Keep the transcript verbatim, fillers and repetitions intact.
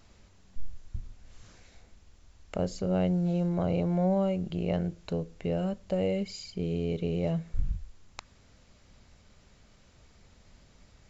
позвони моему агенту пятая серия